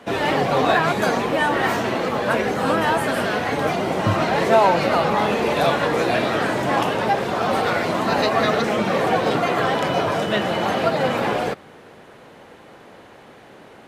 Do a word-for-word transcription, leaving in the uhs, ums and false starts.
对，头发要整漂亮，头发要整的。要我知道。要我回来。这边。